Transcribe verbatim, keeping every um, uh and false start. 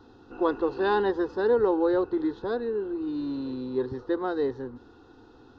Cuanto sea necesario lo voy a utilizar y el sistema de